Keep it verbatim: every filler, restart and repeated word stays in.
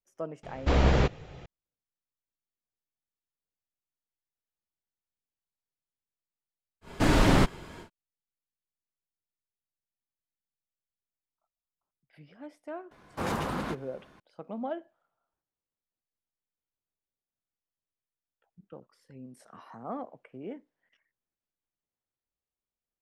Ist doch nicht ein. Wie heißt der? Das habe ich nicht gehört. Sag nochmal. Dog Saints. Aha, okay.